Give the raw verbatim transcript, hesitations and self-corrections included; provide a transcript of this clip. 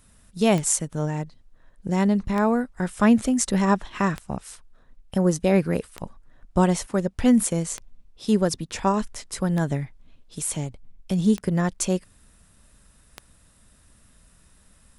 Yes, said the lad. Land and power are fine things to have half of, and was very grateful. But as for the princess, he was betrothed to another, he said, and he could not take